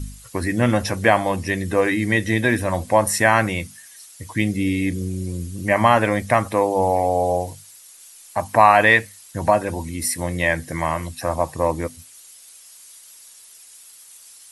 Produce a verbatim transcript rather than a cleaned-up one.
così. Noi non abbiamo genitori, i miei genitori sono un po' anziani e quindi mh, mia madre ogni tanto appare, mio padre pochissimo, niente, ma non ce la fa proprio.